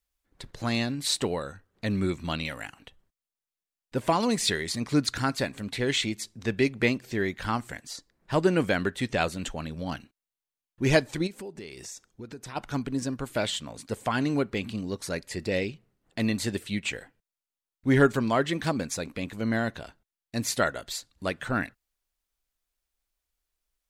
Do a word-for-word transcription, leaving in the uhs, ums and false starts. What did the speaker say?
to plan, store, and move money around. The following series includes content from Tearsheet's The Big Bank Theory Conference, held in November two thousand twenty-one. We had three full days with the top companies and professionals defining what banking looks like today and into the future. We heard from large incumbents like Bank of America and startups like Current.